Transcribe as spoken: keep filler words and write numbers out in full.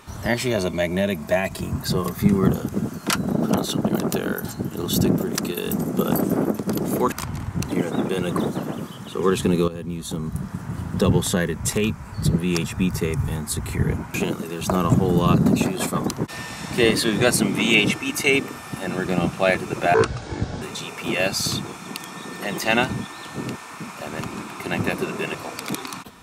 It actually has a magnetic backing, so if you were to put on something right there, it'll stick pretty good. But fortunately, here at the binnacle, so we're just going to go ahead and use some double-sided tape, some V H B tape, and secure it. Fortunately, there's not a whole lot to choose from. Okay, so we've got some V H B tape, and we're going to apply it to the back of the G P S antenna, and then connect that to the binnacle.